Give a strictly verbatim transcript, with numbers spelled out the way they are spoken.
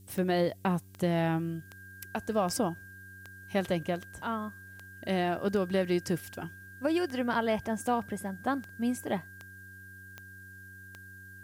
för mig att, eh, att det var så. Helt enkelt. Ja. Eh, och då blev det ju tufft, va? Vad gjorde du med alla hjärtans dag-presenten? Minns du det?